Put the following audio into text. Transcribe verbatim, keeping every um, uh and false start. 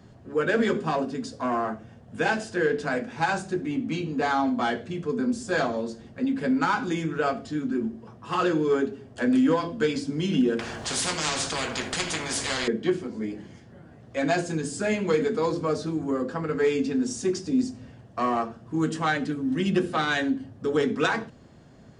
Whatever your politics are, that stereotype has to be beaten down by people themselves, and you cannot leave it up to the Hollywood and New York-based media to somehow start depicting this area differently. And that's in the same way that those of us who were coming of age in the sixties, uh, who were trying to redefine the way black